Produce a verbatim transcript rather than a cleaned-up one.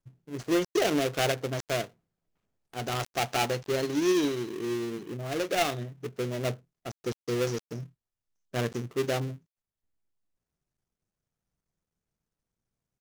influenciando, né? O cara começa a dar umas patadas aqui e ali e, e não é legal, né? Dependendo das pessoas, assim, o cara tem que cuidar muito.